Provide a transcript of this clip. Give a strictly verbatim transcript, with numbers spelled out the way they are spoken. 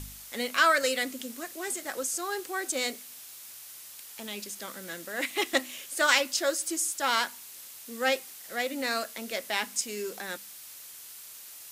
And an hour later, I'm thinking, what was it that was so important? And I just don't remember. So I chose to stop, write, write a note, and get back to um,